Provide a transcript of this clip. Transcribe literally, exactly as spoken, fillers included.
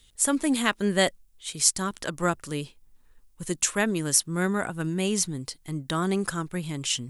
Something happened that... She stopped abruptly, with a tremulous murmur of amazement and dawning comprehension.